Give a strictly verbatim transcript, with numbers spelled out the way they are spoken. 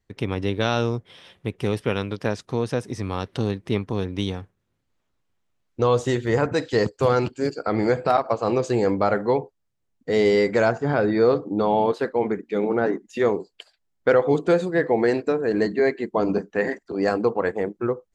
que me ha llegado, me quedo explorando otras cosas y se me va todo el tiempo del día. No, sí, fíjate que esto antes a mí me estaba pasando, sin embargo, eh, gracias a Dios no se convirtió en una adicción. Pero justo eso que comentas, el hecho de que cuando estés estudiando, por ejemplo,